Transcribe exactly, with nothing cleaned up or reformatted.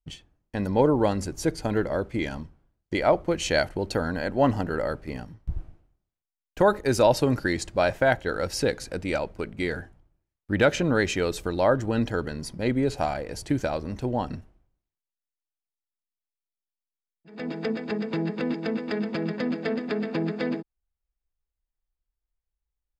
and the motor runs at six hundred R P M, the output shaft will turn at one hundred R P M. Torque is also increased by a factor of six at the output gear. Reduction ratios for large wind turbines may be as high as two thousand to one.